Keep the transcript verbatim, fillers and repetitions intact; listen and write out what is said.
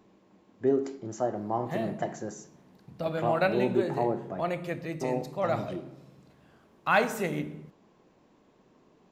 built inside a mountain in Texas. তবে modern ল্যাঙ্গুয়েজে অনেক ক্ষেত্রে চেঞ্জ করা হয়। I said